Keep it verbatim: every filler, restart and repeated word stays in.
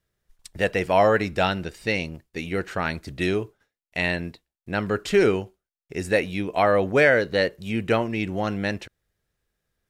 that they've already done the thing that you're trying to do. And number two is that you are aware that you don't need one mentor.